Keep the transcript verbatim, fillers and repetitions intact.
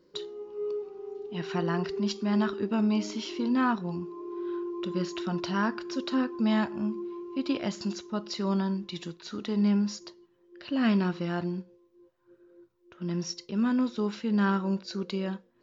Er verlangt nicht mehr nach übermäßig viel Nahrung. Du wirst von Tag zu Tag merken, wie die Essensportionen, die du zu dir nimmst, kleiner werden. Du nimmst immer nur so viel Nahrung zu dir,